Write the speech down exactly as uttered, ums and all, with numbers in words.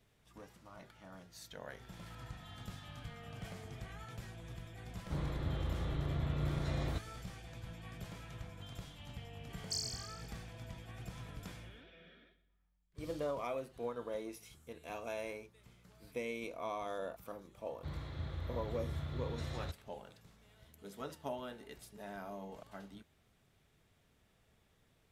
with my parents' story. Even though I was born and raised in L A, they are from Poland, or was, what was once Poland. It was once Poland, it's now part of the